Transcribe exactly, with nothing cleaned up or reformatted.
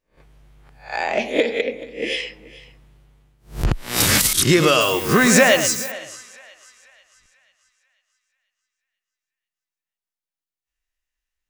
Yibo presents